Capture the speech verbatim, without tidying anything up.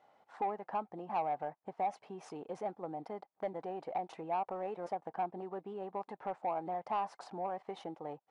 For the company, however, if S P C is implemented, then the data entry operators of the company would be able to perform their tasks more efficiently.